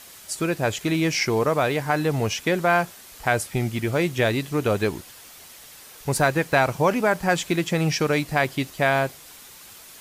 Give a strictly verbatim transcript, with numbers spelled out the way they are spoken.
دستور تشکیل یک شورا برای حل مشکل و تصمیم گیری های جدید رو داده بود. مصدق در حالی بر تشکیل چنین شورایی تاکید کرد